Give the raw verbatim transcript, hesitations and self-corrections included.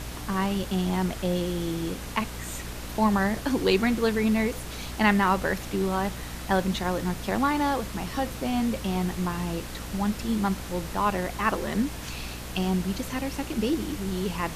I am a ex-former labor and delivery nurse, and I'm now a birth doula. I live in Charlotte, North Carolina with my husband and my twenty-month-old daughter, Adeline, and we just had our second baby. We had